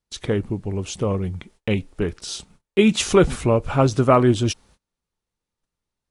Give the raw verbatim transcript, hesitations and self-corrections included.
It's capable of storing eight bits. Each flip-flop has the values as